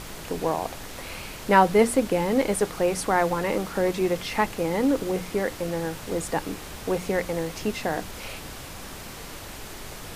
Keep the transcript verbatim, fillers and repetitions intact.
the world. Now this again is a place where I want to encourage you to check in with your inner wisdom, with your inner teacher.